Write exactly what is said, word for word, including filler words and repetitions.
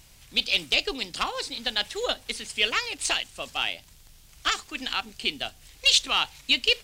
Mit Entdeckungen draußen in der Natur ist es für lange Zeit vorbei. Ach, guten Abend, Kinder. Nicht wahr? Ihr gebt